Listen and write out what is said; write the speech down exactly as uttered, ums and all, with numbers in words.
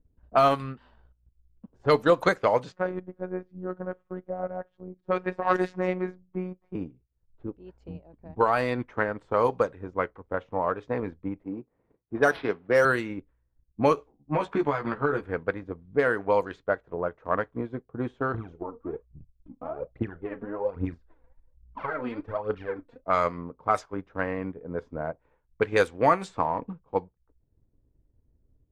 Um, so real quick though, I'll just tell you because you're gonna freak out actually. So this artist's name is B T. B T, okay. Brian Transeau, but his like professional artist name is B T. He's actually a very most most people haven't heard of him, but he's a very well respected electronic music producer who's worked with uh, Peter Gabriel. He's highly intelligent, um, classically trained, and this and that. But he has one song called